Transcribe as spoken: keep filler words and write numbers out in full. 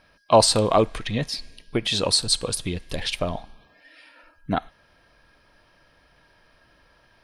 also outputting it, which is also supposed to be a text file. Now,